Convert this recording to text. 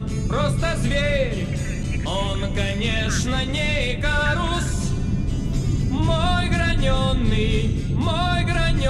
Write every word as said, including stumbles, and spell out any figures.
Просто зверь, он, конечно, не Икарус. Мой граненый, мой граненый.